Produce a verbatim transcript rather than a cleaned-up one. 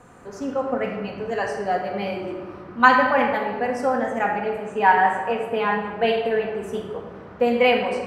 Los cinco corregimientos de la ciudad de Medellín. Más de cuarenta mil personas serán beneficiadas este año veinte veinticinco. Tendremos